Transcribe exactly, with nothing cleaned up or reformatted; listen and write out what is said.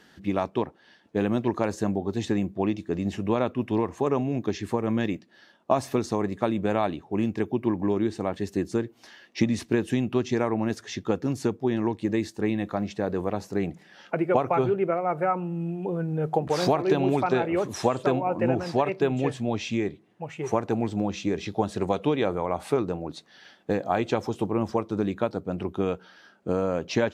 Pilator, elementul care se îmbogățește din politică, din sudoarea tuturor, fără muncă și fără merit. Astfel s-au ridicat liberalii, hulind trecutul glorios al acestei țări și disprețuind tot ce era românesc și cătând să pui în loc idei străine ca niște adevărați străini. Adică Parcă Partidul Liberal avea în componenta foarte lui mulți fanarioți foarte, sau alte nu, foarte mulți moșieri, moșieri. Foarte mulți moșieri și conservatorii aveau la fel de mulți. Aici a fost o problemă foarte delicată pentru că ceea